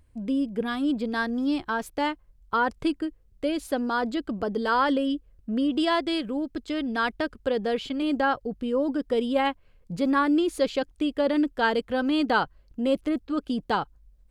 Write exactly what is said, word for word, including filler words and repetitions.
दी ग्राईं जनानियें आस्तै आर्थिक ते समाजक बदलाऽ लेई मीडिया दे रूप च नाटक प्रदर्शनें दा उपयोग करियै जनानी सशक्तिकरण कार्यक्रमें दा नेतृत्व कीता।